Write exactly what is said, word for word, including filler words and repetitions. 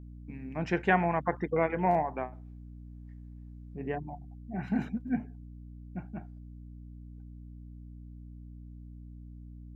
Mm, Non cerchiamo una particolare moda, vediamo.